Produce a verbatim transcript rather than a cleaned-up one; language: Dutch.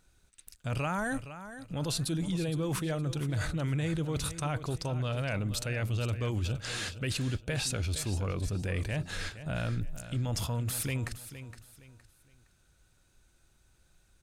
Raar, raar, want als natuurlijk iedereen boven jou natuurlijk naar, naar beneden wordt getakeld, dan, uh, nou ja, dan sta jij vanzelf boven ze. Beetje hoe de pesters het vroeger ook altijd deden. Hè? Um, iemand gewoon flink...